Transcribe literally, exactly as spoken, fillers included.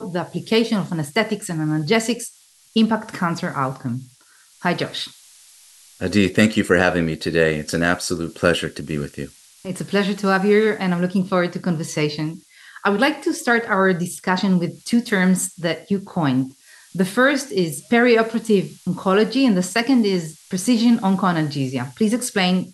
the application of anesthetics and analgesics impact cancer outcome. Hi, Josh. Adi, thank you for having me today. It's an absolute pleasure to be with you. It's a pleasure to have you here, and I'm looking forward to conversation. I would like to start our discussion with two terms that you coined. The first is perioperative oncology, and the second is precision oncoanalgesia. Please explain